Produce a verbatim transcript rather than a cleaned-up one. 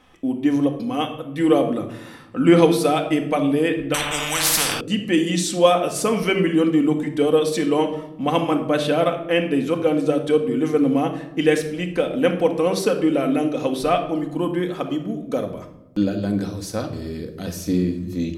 au développement durable. Le Hausa est parlé dans au moins dix pays, soit cent vingt millions de locuteurs, selon Mohamed Bachar, un des organisateurs de l'événement. Il explique l'importance de la langue Hausa au micro de Habibou Garba. La langue Hausa est assez véhiculée